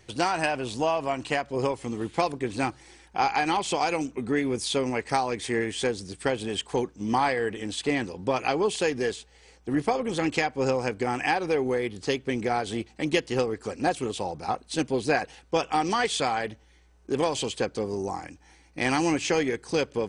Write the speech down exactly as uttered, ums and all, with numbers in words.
does not have his love on Capitol Hill from the Republicans. Now, uh, and also I don't agree with some of my colleagues here who says that the president is, quote, mired in scandal. But I will say this. The Republicans on Capitol Hill have gone out of their way to take Benghazi and get to Hillary Clinton. That's what it's all about. Simple as that. But on my side, they've also stepped over the line. And I want to show you a clip of